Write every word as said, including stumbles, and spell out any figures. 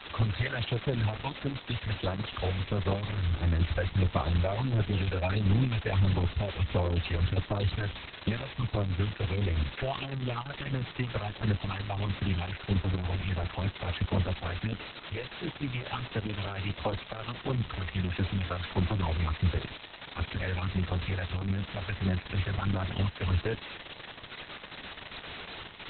Containerschiffe in Hamburg künftig mit Landstrom versorgen. Eine entsprechende Vereinbarung hat die Reederei nun mit der Hamburg Port Authority unterzeichnet. Mehr dazu von Sönke Röhling. Vor einem Jahr hat N S C bereits eine Vereinbarung für die Landstromversorgung ihrer Kreuzfahrtschiffe unterzeichnet. Jetzt ist sie die erste Reederei, die Kreuzfahrer und Containerschiffe mit Landstrom versorgen lassen will. Aktuell waren die Containerterminals auf der entsprechenden Anlage ausgerüstet.